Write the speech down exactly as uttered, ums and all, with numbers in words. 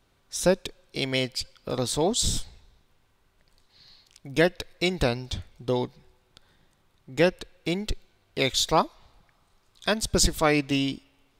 set image resource, get intent dot get int extra, and specify the